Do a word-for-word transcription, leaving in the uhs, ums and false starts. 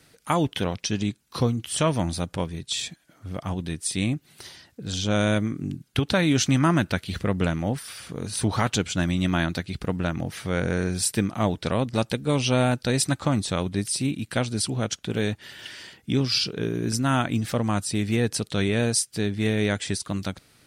outro, czyli końcową zapowiedź w audycji, że tutaj już nie mamy takich problemów, słuchacze przynajmniej nie mają takich problemów z tym outro, dlatego że to jest na końcu audycji i każdy słuchacz, który już zna informacje, wie co to jest, wie jak się skontaktować